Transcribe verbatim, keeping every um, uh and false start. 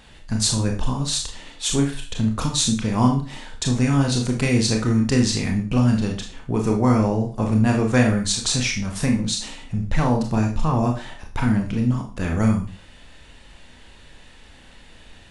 and so they passed, swift and constantly on, till the eyes of the gazer grew dizzy and blinded with the whirl of a never-varying succession of things, impelled by a power apparently not their own.